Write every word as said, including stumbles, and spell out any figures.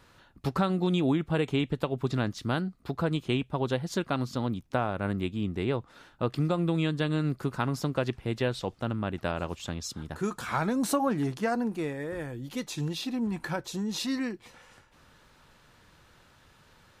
북한군이 오일팔에 개입했다고 보지는 않지만 북한이 개입하고자 했을 가능성은 있다라는 얘기인데요. 어, 김광동 위원장은 그 가능성까지 배제할 수 없다는 말이다라고 주장했습니다. 그 가능성을 얘기하는 게 이게 진실입니까? 진실